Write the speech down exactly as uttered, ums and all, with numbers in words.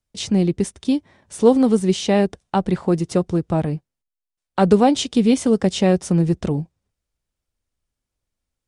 Цветочные лепестки словно возвещают о приходе теплой поры. Одуванчики весело качаются на ветру.